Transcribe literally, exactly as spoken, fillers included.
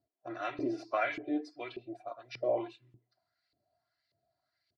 Anhand dieses Beispiels wollte ich Ihnen veranschaulichen,